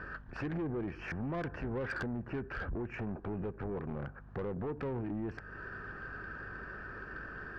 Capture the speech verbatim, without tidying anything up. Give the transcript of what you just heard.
Сергей Борисович, в марте ваш комитет очень плодотворно поработал. Есть